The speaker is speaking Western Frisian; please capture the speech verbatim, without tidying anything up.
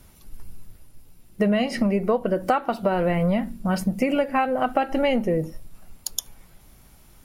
De minsken dy't boppe de tapasbar wenje, moasten tydlik har in appartemint út.